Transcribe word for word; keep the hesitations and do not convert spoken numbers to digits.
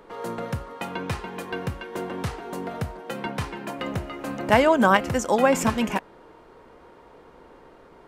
Day or night, there's always something happening.